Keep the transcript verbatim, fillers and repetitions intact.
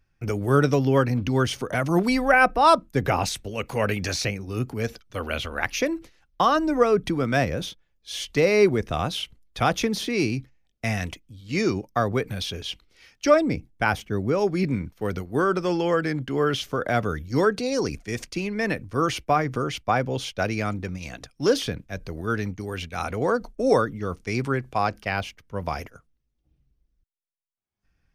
The word of the Lord endures forever. We wrap up the gospel according to Saint Luke with the resurrection. On the road to Emmaus, stay with us, touch and see, and you are witnesses. Join me, Pastor Will Whedon, for the word of the Lord endures forever, your daily fifteen-minute verse-by-verse Bible study on demand. Listen at the word endures dot org or your favorite podcast provider.